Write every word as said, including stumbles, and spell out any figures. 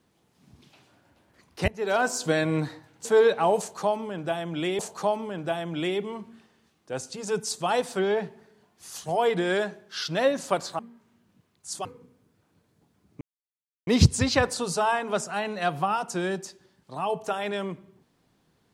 Kennt ihr das, wenn Zweifel aufkommen in deinem Leben, aufkommen in deinem Leben, dass diese Zweifel Freude schnell vertreiben? Nicht sicher zu sein, was einen erwartet, raubt einem